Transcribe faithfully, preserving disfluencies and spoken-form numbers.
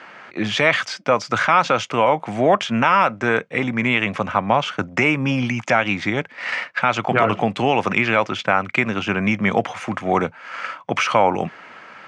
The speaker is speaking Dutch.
zegt dat de Gazastrook wordt na de eliminering van Hamas gedemilitariseerd. Gaza komt onder controle van Israël te staan. Kinderen zullen niet meer opgevoed worden op scholen.